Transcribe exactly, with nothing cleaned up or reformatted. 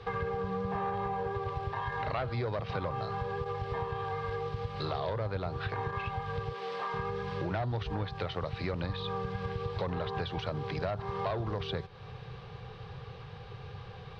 Radio Barcelona. La hora del Ángelus. Unamos nuestras oraciones con las de su santidad Paulo sexto.